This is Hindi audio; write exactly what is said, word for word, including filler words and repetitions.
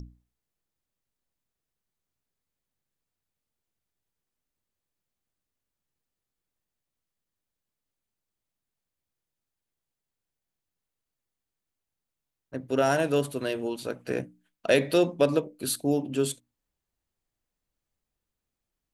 नहीं, पुराने दोस्त तो नहीं भूल सकते। एक तो मतलब स्कूल जो